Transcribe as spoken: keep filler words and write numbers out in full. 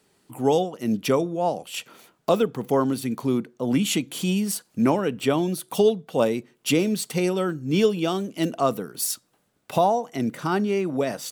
Grohl, and Joe Walsh. Other performers include Alicia Keys, Norah Jones, Coldplay, James Taylor, Neil Young, and others. Paul and Kanye West